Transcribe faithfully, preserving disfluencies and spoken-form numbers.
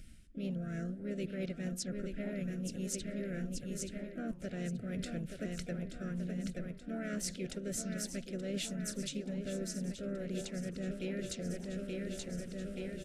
Meanwhile, really great events are preparing in the Eastern Europe. Not that I am going to inflict them upon you, nor ask you to listen to speculations which even those in authority turn a deaf ear to.